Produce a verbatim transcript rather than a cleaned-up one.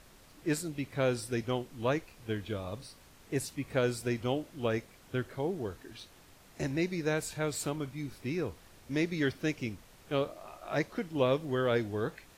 isn't because they don't like their jobs. It's because they don't like their coworkers. And maybe that's how some of you feel. Maybe you're thinking, you know, I could love where I work,